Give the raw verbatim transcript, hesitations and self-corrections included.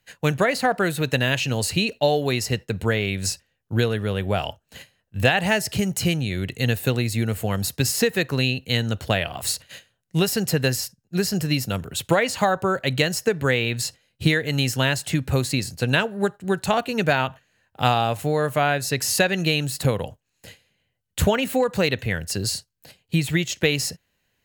When Bryce Harper was with the Nationals, he always hit the Braves really, really well. That has continued in a Phillies uniform, specifically in the playoffs. Listen to this. Listen to these numbers. Bryce Harper against the Braves here in these last two postseasons. So now we're we're talking about uh, four, five, six, seven games total. twenty-four plate appearances. He's reached base